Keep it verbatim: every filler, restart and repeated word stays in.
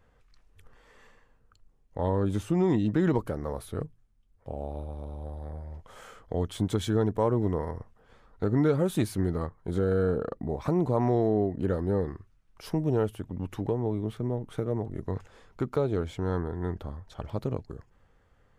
아, 이제 수능이 이백 일밖에 안 남았어요? 아, 어, 진짜 시간이 빠르구나. 네, 근데 할 수 있습니다. 이제 뭐 한 과목이라면 충분히 할 수 있고, 뭐 두 과목이고 세, 세 과목이고 끝까지 열심히 하면은 다 잘 하더라고요.